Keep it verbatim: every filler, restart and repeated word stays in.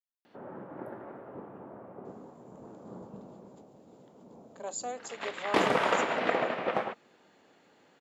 Красавица держалась до последнего.